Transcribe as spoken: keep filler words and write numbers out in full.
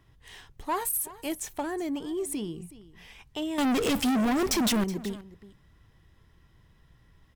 Plus, it's fun and easy. And if you want to join the beach